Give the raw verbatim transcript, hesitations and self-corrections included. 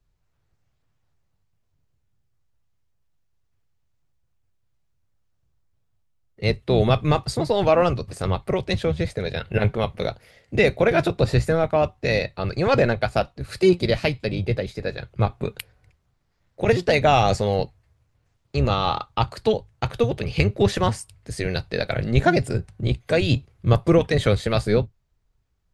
えっと、ま、ま、そもそもバロラントってさ、マップローテンションシステムじゃん、ランクマップが。で、これがちょっとシステムが変わって、あの、今までなんかさ、不定期で入ったり出たりしてたじゃん、マップ。これ自体が、その、今、アクト、アクトごとに変更しますってするようになって、だからにかげつにいっかいマップローテンションしますよ